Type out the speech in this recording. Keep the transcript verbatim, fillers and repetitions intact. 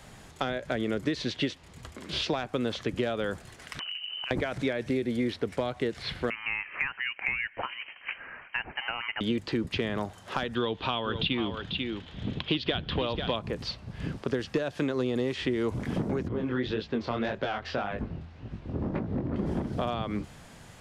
I, I, you know, this is just slapping this together. I got the idea to use the buckets from the YouTube channel, Hydro Power Tube. Tube. He's got twelve He's got buckets, but there's definitely an issue with wind resistance on that backside. Um,